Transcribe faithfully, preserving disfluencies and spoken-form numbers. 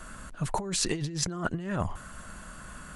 Of course, it is not now.